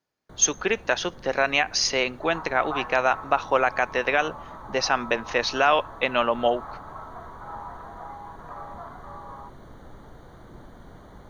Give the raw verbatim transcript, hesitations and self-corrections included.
Su cripta subterránea se encuentra ubicada bajo la catedral de San Venceslao en Olomouc.